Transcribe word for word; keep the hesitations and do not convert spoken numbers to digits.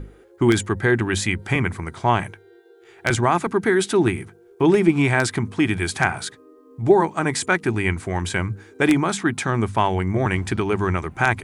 who is prepared to receive payment from the client. As Rafa prepares to leave, believing he has completed his task, Boro unexpectedly informs him that he must return the following morning to deliver another package.